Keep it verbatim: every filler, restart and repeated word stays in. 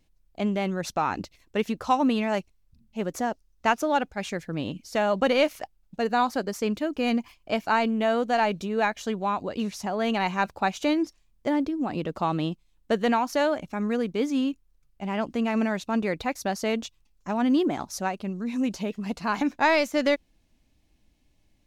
and then respond. But if you call me and you're like, hey, what's up? That's a lot of pressure for me. So, but if, but then also at the same token, if I know that I do actually want what you're selling and I have questions, then I do want you to call me. But then also, if I'm really busy and I don't think I'm going to respond to your text message, I want an email so I can really take my time. All right. So there.